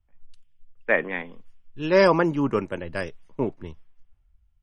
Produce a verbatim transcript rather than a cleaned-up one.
แต่ใหญ่แล้วมันอยู่ดนปานใดได้รูปนี่